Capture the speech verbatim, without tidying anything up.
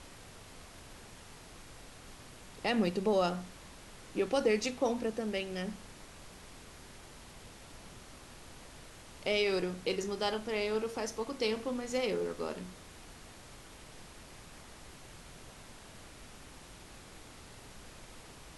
É muito boa. E o poder de compra também, né? É euro. Eles mudaram para euro faz pouco tempo, mas é euro agora.